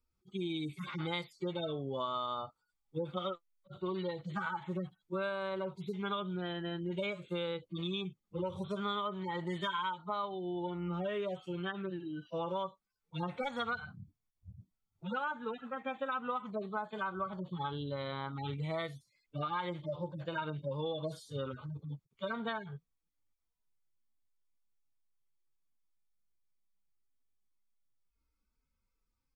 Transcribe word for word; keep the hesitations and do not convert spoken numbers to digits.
في في حماس كده و تقول تزعق كده، ولو كسبنا نقعد نضايق في التانيين، ولو خسرنا نقعد نزعق بقى ونهيص ونعمل حوارات وهكذا بقى. ولو قاعد لوحدك هتلعب لوحدك بقى، تلعب لوحدك مع مع الجهاز، لو قاعد انت واخوك هتلعب انت وهو بس لوحدكم، الكلام ده يعني.